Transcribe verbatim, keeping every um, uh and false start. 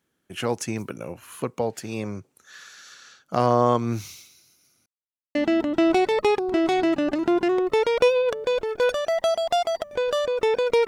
N H L team, but no football team. Um,